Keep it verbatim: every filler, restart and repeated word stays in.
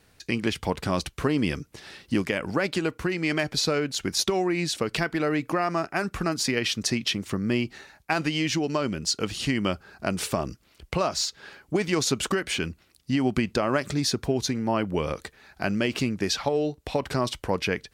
English Podcast Premium. You'll get regular premium episodes with stories, vocabulary, grammar and pronunciation teaching from me and the usual moments of humour and fun. Plus, with your subscription, you will be directly supporting my work and making this whole podcast project